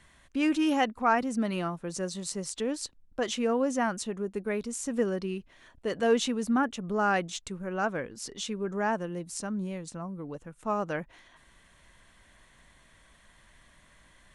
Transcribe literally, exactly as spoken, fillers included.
Beauty had quite as many offers as her sisters, but she always answered with the greatest civility that though she was much obliged to her lovers, she would rather live some years longer with her father,